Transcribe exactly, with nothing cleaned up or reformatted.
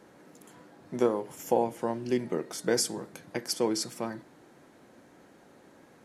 Though far from Lindbergh's best work, Expo is a find.